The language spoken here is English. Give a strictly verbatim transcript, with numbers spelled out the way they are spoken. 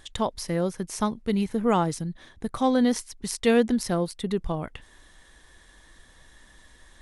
topsails had sunk beneath the horizon, the colonists bestirred themselves to depart.